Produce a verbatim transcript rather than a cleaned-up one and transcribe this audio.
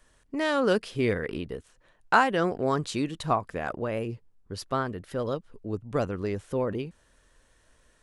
"Now look here, Edith, I don't want you to talk that way," responded Philip with brotherly authority.